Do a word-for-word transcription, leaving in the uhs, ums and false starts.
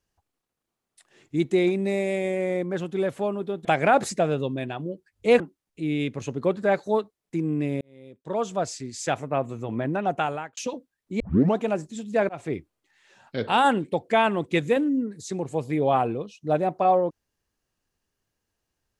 είτε είναι μέσω τηλεφώνου, είτε τα γράψει τα δεδομένα μου. Έχω η προσωπικότητα, έχω την ε, πρόσβαση σε αυτά τα δεδομένα, να τα αλλάξω ή και να ζητήσω τη διαγραφή. Έτσι. Αν το κάνω και δεν συμμορφωθεί ο άλλος, δηλαδή αν πάω